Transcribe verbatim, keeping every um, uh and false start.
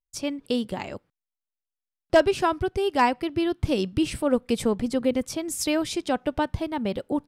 আছেন এই গায়ক। তবে সম্প্রতি এই গায়কের বিরুদ্ধেই বিস্ফোরক কিছু অভিযোগ এনেছেন শ্রেয়সী চট্টোপাধ্যায় নামের